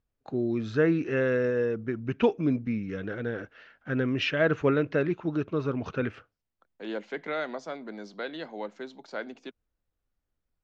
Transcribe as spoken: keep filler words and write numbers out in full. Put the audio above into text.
وازاي آه، ب- بتؤمن بيه؟ يعني انا انا مش عارف، ولا انت ليك وجهة نظر مختلفة؟ هي الفكرة مثلا بالنسبة لي، هو الفيسبوك ساعدني كتير